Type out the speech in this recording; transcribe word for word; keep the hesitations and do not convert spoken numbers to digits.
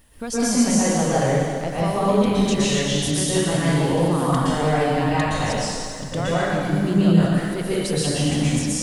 Thrust inside the letter, I followed him to church and stood behind the old font where I had been baptized, a dark and gloomy nook fit for such an entrance.